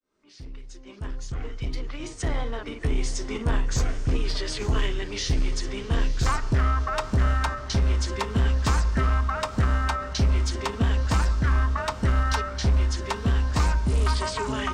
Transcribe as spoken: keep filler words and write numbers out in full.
Shake it to the max, so the D J please tell her the bass to the max. Please just rewind, let me shake it to the max. Shake it to the max. Shake it to the max. Shake it to the max. Please just rewind.